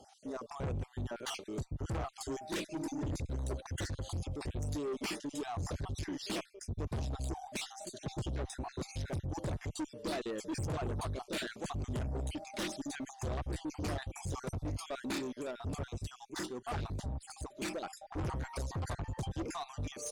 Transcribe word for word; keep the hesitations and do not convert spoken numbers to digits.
Я поэтому я радую, радую, если не мечтаю, где я захочусь, то точно далее, бесславие покатаем, вату я убит, какими местами играет, не играя, но я сделал выбор, куда, куда, куда, куда,